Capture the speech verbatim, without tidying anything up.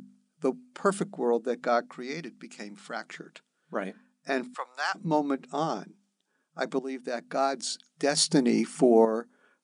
the perfect world that God created became fractured. Right. And from that moment on, I believe that God's destiny for